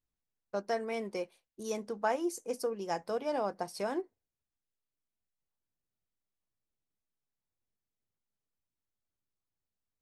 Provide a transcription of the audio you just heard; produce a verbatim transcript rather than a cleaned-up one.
Totalmente. ¿Y en tu país es obligatoria la votación?